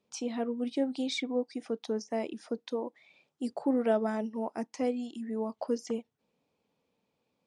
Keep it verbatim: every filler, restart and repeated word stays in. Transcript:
Ati “Hari uburyo bwinshi bwo kwifotoza ifoto ikurura abantu atari ibi wakoze.